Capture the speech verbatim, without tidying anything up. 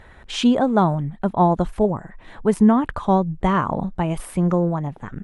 She alone, of all the four, was not called thou by a single one of them.